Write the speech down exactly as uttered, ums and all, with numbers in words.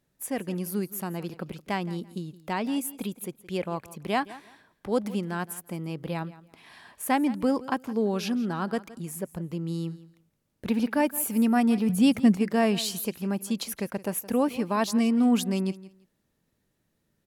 Це організується на Великобритании и Италии с тридцать первого октября по двенадцатое ноября. Саммит был отложен на год из-за пандемии. Привлекать внимание людей к надвигающейся климатической катастрофе важно и нужно, и не